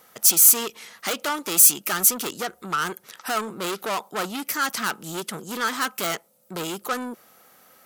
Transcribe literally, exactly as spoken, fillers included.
設施喺當地時間星期一晚向美國位於卡塔爾同伊拉克嘅美軍